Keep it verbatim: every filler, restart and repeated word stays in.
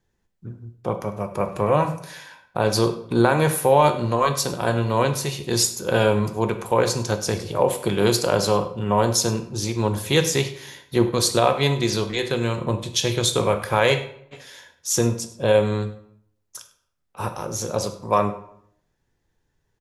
Ba, ba, ba, ba, ba. Also lange vor neunzehnhunderteinundneunzig ist, ähm, wurde Preußen tatsächlich aufgelöst, also neunzehnhundertsiebenundvierzig. Jugoslawien, die Sowjetunion und die Tschechoslowakei sind, ähm, also waren